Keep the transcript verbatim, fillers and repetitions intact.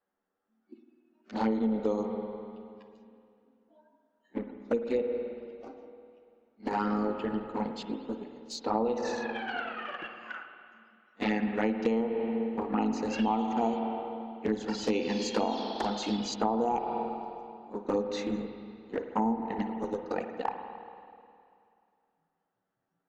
Now you're going to go and click it. Now you're going to click install it. And right there, where mine says modify, yours will say install. Once you install that, we'll go to your phone and it will look like that.